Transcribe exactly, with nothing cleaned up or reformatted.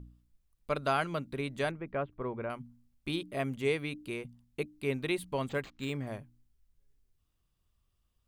ਪ੍ਰਧਾਨ ਮੰਤਰੀ ਜਨ ਵਿਕਾਸ ਪ੍ਰੋਗਰਾਮ ਪੀ ਐੱਮ ਜੇ ਵੀ ਕੇ ਇੱਕ ਕੇਂਦਰੀ ਸਪਾਂਸਰਡ ਸਕੀਮ ਹੈ।